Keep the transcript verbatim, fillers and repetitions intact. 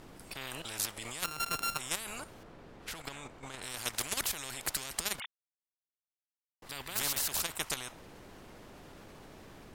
כן, לאיזה בניין עיין שהוא גם, הדמות שלו היא קטועת רגל והיא משוחקת על יד